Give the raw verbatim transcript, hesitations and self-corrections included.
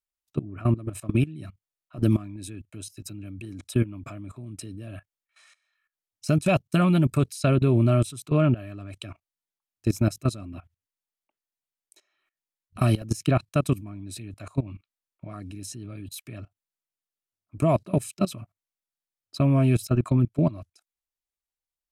Storhandla med familjen, hade Magnus utbrustit under en biltur någon permission tidigare. Sen tvättar de den och putsar och donar och så står den där hela veckan. Tills nästa söndag. Aj hade skrattat åt Magnus irritation och aggressiva utspel. Han pratade ofta så. Som om han just hade kommit på något.